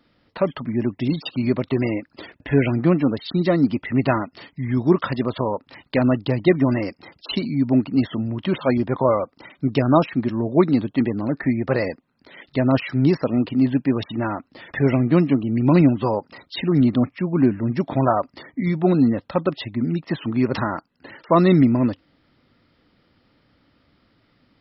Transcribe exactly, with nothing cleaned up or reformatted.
탈투 유력 지지기 개발 때문에 표랑경정의 신장이기 비미다 유구를 가지고서 갸나 개geb용에 치 유봉기니스 무주 사유베고 갸나 슝기 로고니도 때문에 그 유발에 갸나 슝이 서른 기니즈비버시나 표랑경정이 미망용조 치루니동 쭈굴을 론주콩라 유봉니네 타답 책임 믹스 숭기버다 산의 미망의